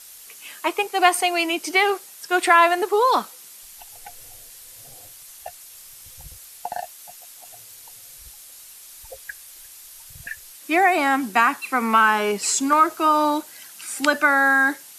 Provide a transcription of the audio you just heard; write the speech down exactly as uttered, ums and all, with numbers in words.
I think the best thing we need to do is go try in the pool. Here I am back from my snorkel, flipper,